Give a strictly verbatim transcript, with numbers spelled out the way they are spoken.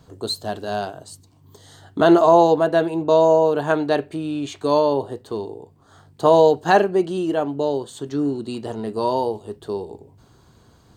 گسترده است. من آمدم این بار هم در پیشگاه تو، تا پر بگیرم با سجودی در نگاه تو.